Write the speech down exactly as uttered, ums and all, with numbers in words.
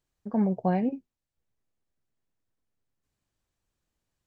¿Como cuál?